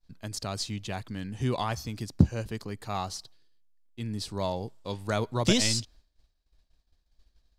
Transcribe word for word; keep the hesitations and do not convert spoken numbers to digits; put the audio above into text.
and stars Hugh Jackman, who I think is perfectly cast in this role of Ra- Robert Angel.